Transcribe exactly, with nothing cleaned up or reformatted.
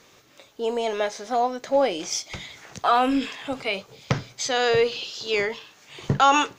E-Man messes with all the toys. Um, okay. So, here. Um,